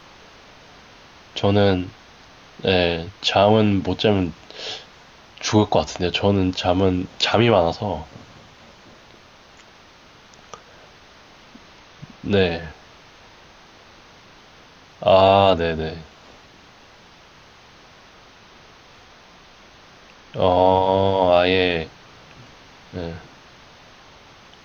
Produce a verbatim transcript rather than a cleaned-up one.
저는 네, 잠은 못 자면 죽을 것 같은데요. 저는 잠은 잠이 많아서 네. 아, 네네. 어, 아예 네.